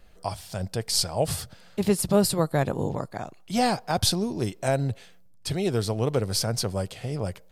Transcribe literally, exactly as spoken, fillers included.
authentic self. If it's supposed to work out, it will work out. Yeah, absolutely. And to me, there's a little bit of a sense of like, hey, like